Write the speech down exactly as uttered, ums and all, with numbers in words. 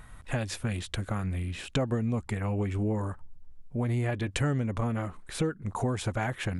Tad's face took on the stubborn look it always wore when he had determined upon a certain course of action.